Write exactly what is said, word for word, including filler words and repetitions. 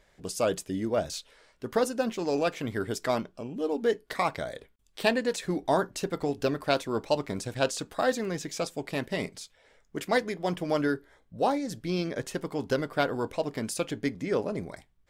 Besides the U S, the presidential election here has gone a little bit cockeyed. Candidates who aren't typical Democrats or Republicans have had surprisingly successful campaigns, which might lead one to wonder, why is being a typical Democrat or Republican such a big deal anyway?